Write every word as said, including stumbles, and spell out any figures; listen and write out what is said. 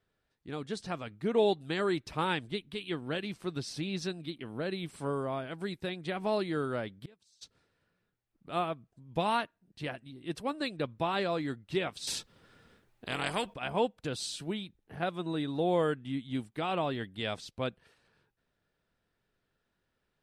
you know, just have a good old merry time. Get get you ready for the season. Get you ready for uh, everything. Do you have all your uh, gifts uh, bought? Yeah, it's one thing to buy all your gifts, and I hope I hope to sweet heavenly Lord you you've got all your gifts, but